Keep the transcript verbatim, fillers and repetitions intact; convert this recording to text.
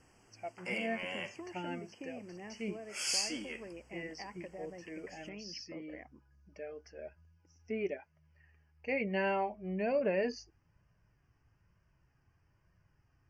Hey man, times delta t. C is equal to mc delta theta. Okay, now notice